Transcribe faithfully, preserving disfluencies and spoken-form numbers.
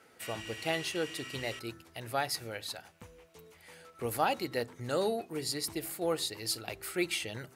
from potential to kinetic and vice versa. Provided that no resistive forces like friction